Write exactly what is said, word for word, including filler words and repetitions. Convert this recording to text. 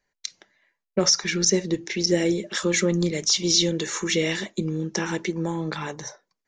Lorsque Joseph de Puisaye rejoignit la division de Fougères, il monta rapidement en grade.